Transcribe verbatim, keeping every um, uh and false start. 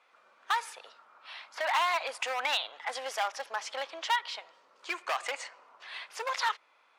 I see. So air is drawn in as a result of muscular contraction. You've got it. So what happens?